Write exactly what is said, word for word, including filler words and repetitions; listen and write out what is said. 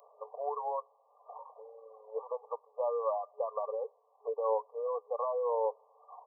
los curvos, y después complicado ampliar la red, pero quedó cerrado